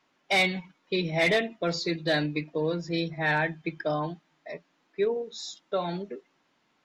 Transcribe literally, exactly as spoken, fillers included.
And he hadn't pursued them because he had become accustomed